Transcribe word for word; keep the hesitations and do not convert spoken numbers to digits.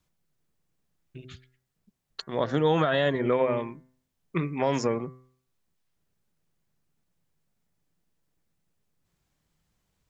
موقفين قمع يعني اللي هو منظر ده.